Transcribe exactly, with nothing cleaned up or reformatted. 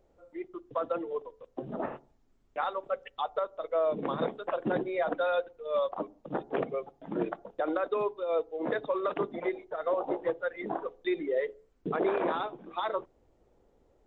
वीज उत्पादन होत होतं. त्या लोकांनी आता सरकार महाराष्ट्र सरकारने आता त्यांना जो कोणत्या सॉलला जो दिलेली जागा होती त्याचा रेट संपलेली आहे आणि हा हा